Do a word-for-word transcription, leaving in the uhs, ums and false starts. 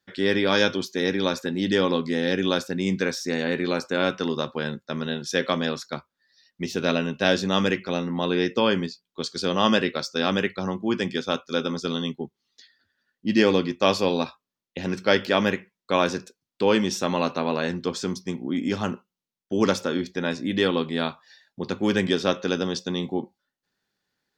eri ajatusten, erilaisten ideologien, erilaisten intressien ja erilaisten ajattelutapojen tämmöinen sekamelska, missä tällainen täysin amerikkalainen malli ei toimisi, koska se on Amerikasta, ja Amerikkahan on kuitenkin, jos ajattelee tämmöisellä niin kuin ideologitasolla, eihän nyt kaikki amerikkalaiset toimi samalla tavalla, ei nyt ole semmoista niin kuin ihan puhdasta yhtenäisideologiaa, mutta kuitenkin jos ajattelee tämmöistä niin kuin